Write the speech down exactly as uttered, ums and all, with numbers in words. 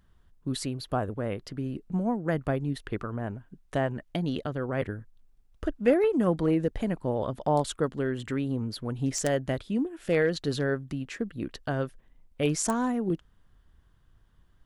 who seems, by the way, to be more read by newspaper men than any other writer, put very nobly the pinnacle of all Scribbler's dreams when he said that human affairs deserved the tribute of a sigh which